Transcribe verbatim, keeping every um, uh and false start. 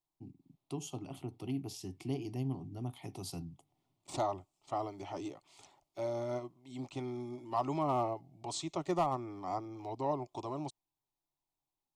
توصل لاخر الطريق بس تلاقي دايما قدامك حيطه سد. فعلا فعلا دي حقيقة. آه يمكن معلومة بسيطة كده عن عن موضوع القدماء